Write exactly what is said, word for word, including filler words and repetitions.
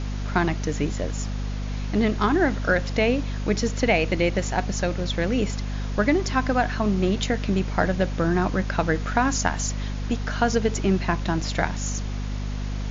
chronic diseases. And in honor of Earth Day, which is today, the day this episode was released, we're going to talk about how nature can be part of the burnout recovery process because of its impact on stress.